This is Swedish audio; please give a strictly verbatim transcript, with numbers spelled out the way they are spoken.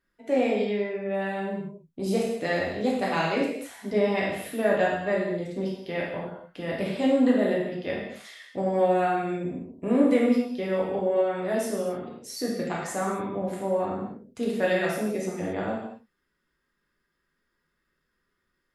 Det är ju eh, jätte, jättehärligt. Det flödar väldigt mycket och eh, det händer väldigt mycket. Och ehm, mm, det är mycket och jag är så supertacksam att få tillfälle att göra så mycket som jag gör.